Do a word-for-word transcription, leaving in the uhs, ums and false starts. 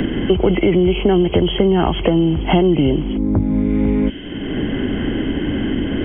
Und eben nicht nur mit dem Finger auf dem Handy.